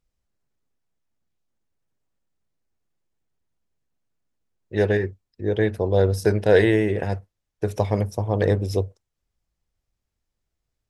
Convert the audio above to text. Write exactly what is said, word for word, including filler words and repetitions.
يا ريت يا ريت والله. بس انت ايه هتفتحوا نفتحوا على ايه بالظبط؟